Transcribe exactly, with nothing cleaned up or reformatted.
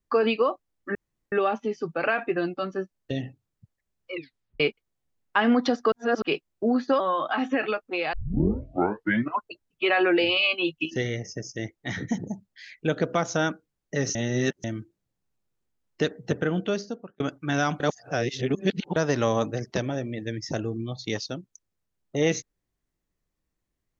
código lo hace súper rápido. Entonces, sí. este, hay muchas cosas que uso hacer lo que hago, ¿no? Que ni siquiera lo leen y que... Sí, sí, sí. Lo que pasa es... Eh, te, te pregunto esto porque me, me da un pregunta de lo, del tema de, mi, de mis alumnos y eso. Es